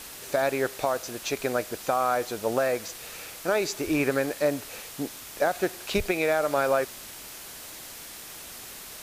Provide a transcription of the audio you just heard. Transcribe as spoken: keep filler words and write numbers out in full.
fattier parts of the chicken, like the thighs or the legs, and I used to eat them, and, and after keeping it out of my life